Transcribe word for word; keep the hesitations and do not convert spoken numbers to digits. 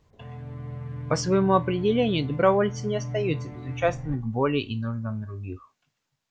По своему определению, добровольцы не остаются безучастными к боли и нуждам других.